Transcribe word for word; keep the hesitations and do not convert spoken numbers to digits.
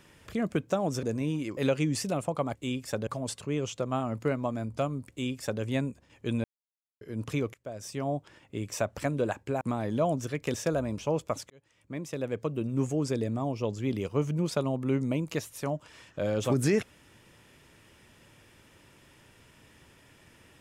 pris un peu de temps, on dirait, donné. Elle a réussi, dans le fond, comme et que ça de construire justement un peu un momentum et que ça devienne une, une préoccupation et que ça prenne de la place. Et là, on dirait qu'elle sait la même chose parce que même si elle n'avait pas de nouveaux éléments aujourd'hui, elle est revenue au Salon Bleu, même question. Il euh, faut dire